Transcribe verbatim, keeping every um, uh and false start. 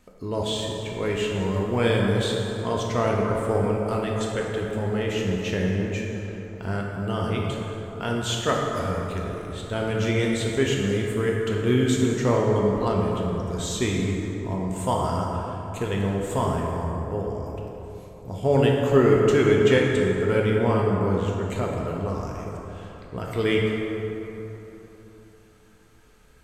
lost situational awareness whilst trying to perform an unexpected formation change at night and struck the Hercules, damaging it sufficiently for it to lose control and plummet into the sea on fire, killing all five on board. The Hornet crew of two ejected, but only one was recovered alive. Luckily,